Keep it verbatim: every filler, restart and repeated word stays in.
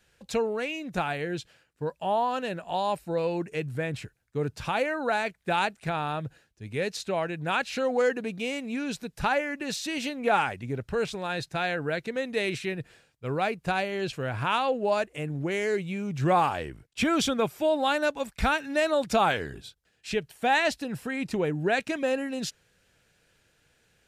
Terrain tires for on- and off-road adventure. Go to Tire Rack dot com to get started. Not sure where to begin? Use the Tire Decision Guide to get a personalized tire recommendation. The right tires for how, what, and where you drive. Choose from the full lineup of Continental tires. Shipped fast and free to a recommended installation.